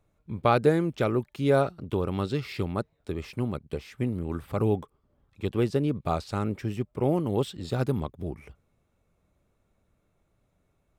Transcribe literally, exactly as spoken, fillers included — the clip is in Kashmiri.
بادامی چالوکیا دورٕ منٛز شیومت تہٕ ویشنومت دۄشوٕنی میوٗل فروغ، یوٚدوے زن یہِ باسان چھُ زِ پرون اوس زیادٕ مقبوُل۔